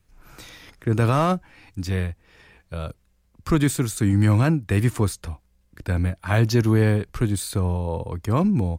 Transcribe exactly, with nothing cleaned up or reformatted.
그러다가 이제 어, 프로듀서로서 유명한 데이비 포스터, 그 다음에 알제루의 프로듀서 겸 뭐